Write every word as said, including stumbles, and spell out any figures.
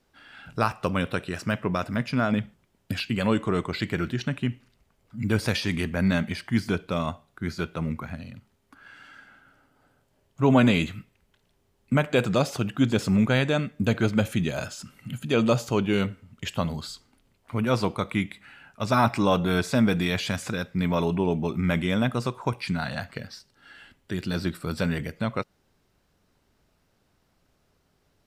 Láttam olyat, aki ezt megpróbálta megcsinálni, és igen, olykor-olykor sikerült is neki, de összességében nem, és küzdött a, küzdött a munkahelyén. Római négy. Megteheted azt, hogy küzdesz a munkahelyeden, de közben figyelsz. Figyeled azt, hogy és tanulsz. Hogy azok, akik az általad szenvedélyesen szeretni való dologból megélnek, azok hogy csinálják ezt? Tételezzük föl, zenélgetni akarsz.